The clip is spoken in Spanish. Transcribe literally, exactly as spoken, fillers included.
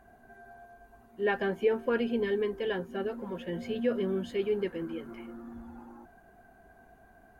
La canción fue originalmente lanzado como sencillo en un sello independiente.